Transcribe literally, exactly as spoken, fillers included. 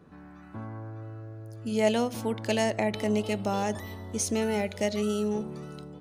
yellow food colour add करने के बाद इसमें मैं ऐड कर रही हूँ